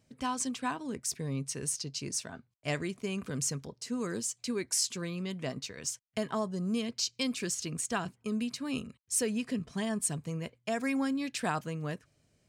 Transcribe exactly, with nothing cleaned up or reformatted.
one thousand travel experiences to choose from. Everything from simple tours to extreme adventures and all the niche, interesting stuff in between. So you can plan something that everyone you're traveling with